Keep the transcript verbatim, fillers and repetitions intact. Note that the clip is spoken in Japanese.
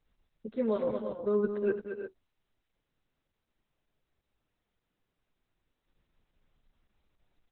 生き物、動物。